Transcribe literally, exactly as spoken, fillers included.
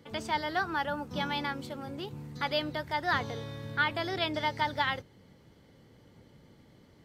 పాఠశాలలో మరో ముఖ్యమైన అంశం ఉంది, అదేమిటో కాదు ఆటలు. ఆటలు రెండు రకాలుగా ఆడు